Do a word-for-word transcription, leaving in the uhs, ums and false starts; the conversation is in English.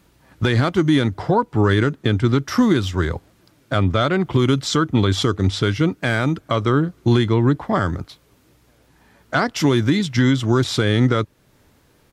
They had to be incorporated into the true Israel, and that included certainly circumcision and other legal requirements. Actually, these Jews were saying that